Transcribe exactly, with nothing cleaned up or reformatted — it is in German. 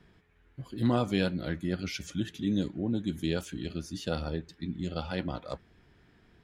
Noch immer werden algerische Flüchtlinge ohne Gewähr für ihre Sicherheit in ihre Heimat abgeschoben.